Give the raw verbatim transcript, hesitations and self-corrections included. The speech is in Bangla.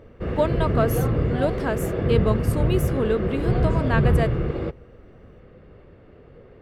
কোন্নকস, লোথাস এবং সুমিস হল বৃহত্তম নাগা জাতি।